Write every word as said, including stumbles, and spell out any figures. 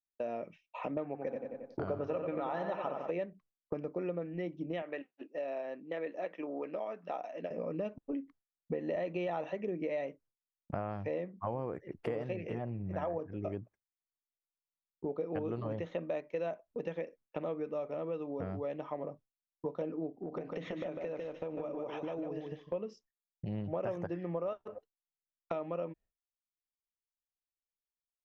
في الحمام وكده. وكان اه. متربي معانا حرفيا. كنا كل ما بنيجي نعمل آه نعمل اكل ونقعد ع- ناكل، بنلاقيه جاي على الحجر ويجي قاعد. اه. فاهم؟ هو انت كائن متخيل؟ كائن اتعود حلو بقى. جدا. وك- كان و- لونه ايه؟ وتخن بقى كده، وتخن. كان ابيض، اه كان ابيض و- اه. وعينه حمراء. وكان و- وكان تخن بقى كده، فاهم؟ و- وحلو وتخن خالص. امم مره من تختخ. ضمن المرات، آه، مره